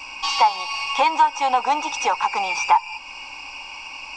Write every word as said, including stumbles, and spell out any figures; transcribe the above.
機体に建造中の軍事基地を確認した。